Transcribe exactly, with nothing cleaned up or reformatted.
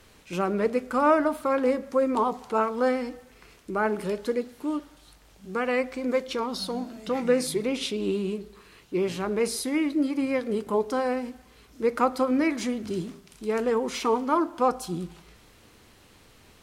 Jamais d'école au fallait pour m'en parler, malgré tous les coups de balai qui mes chansons tombaient sur les chines. J'ai jamais su ni lire ni compter, mais quand on venait le jeudi, il allait au champ dans le pâtis.